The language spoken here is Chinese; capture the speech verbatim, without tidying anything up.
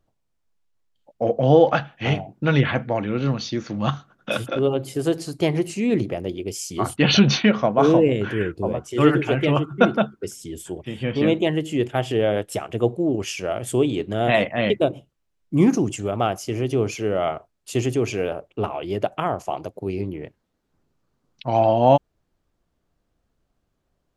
哦哦，哎哎，哦，那里还保留了这种习俗吗？这个其实是电视剧里边的一个习啊，俗。电视剧，好吧好吧对对对，好吧，都其实就是电是传说。视剧的一个习俗。行行行，因为电视剧它是讲这个故事，所以呢，哎哎，这个女主角嘛，其实就是其实就是老爷的二房的闺女。哦